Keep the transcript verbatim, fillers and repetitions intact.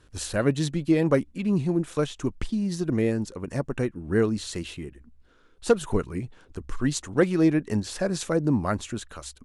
The savages began by eating human flesh to appease the demands of an appetite rarely satiated. Subsequently, the priest regulated and satisfied the monstrous custom.